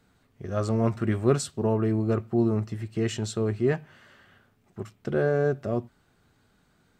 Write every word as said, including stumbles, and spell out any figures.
It doesn't want to reverse. Probably we gotta pull the notifications over here. Portrait out.